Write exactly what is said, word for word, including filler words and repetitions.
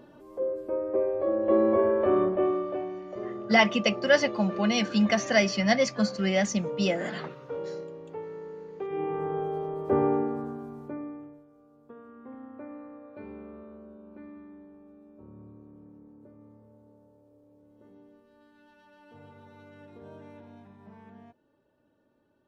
La arquitectura se compone de fincas tradicionales construidas en piedra.